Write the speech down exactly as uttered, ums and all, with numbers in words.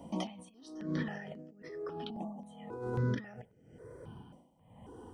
Это одежда про любовь к природе, про